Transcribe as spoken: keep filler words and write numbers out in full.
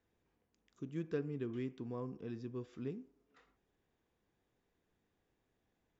Could YOU Tell Me The Way to Mount Elizabeth LINK